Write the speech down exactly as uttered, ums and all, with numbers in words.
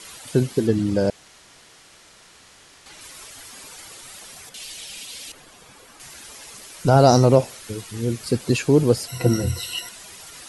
سلسل ال لا لا انا رحت، نزلت ست شهور بس مكملتش.